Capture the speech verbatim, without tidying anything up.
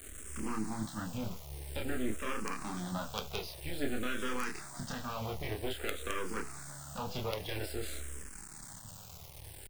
Long haunts right here. I've never even thought about owning a knife like this. Usually the knives I like to take around with me are bushcraft styles like L T by Genesis.